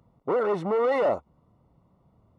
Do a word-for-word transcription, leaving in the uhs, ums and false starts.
Where is Maria?